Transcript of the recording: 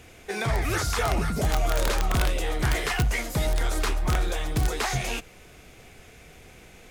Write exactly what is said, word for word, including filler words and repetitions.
No, for sure. Miami, speak my language.